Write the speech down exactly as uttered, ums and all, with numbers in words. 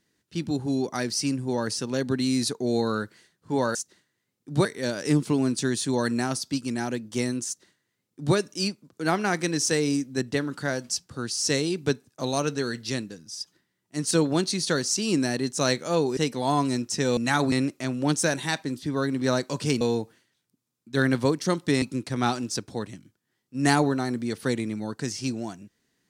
people who I've seen who are celebrities or who are uh, influencers who are now speaking out against what I'm not going to say the Democrats per se, but a lot of their agendas. And so once you start seeing that, it's like, oh, it take long until now. We, and once that happens, people are going to be like, okay, so they're going to vote Trump in and can come out and support him. Now we're not going to be afraid anymore because he won.